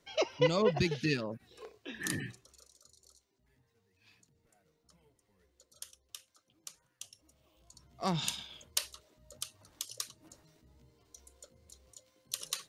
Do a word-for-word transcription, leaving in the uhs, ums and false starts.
No big deal. Oh.